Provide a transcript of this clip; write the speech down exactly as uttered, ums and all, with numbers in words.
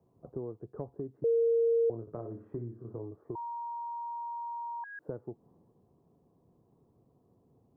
door of the cottage. One of Barry's shoes was on the floor. Several